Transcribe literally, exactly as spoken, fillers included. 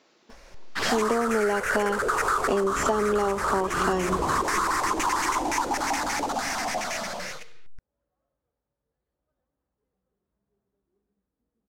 Chendol Melaka and Sam Lau Hor Fun.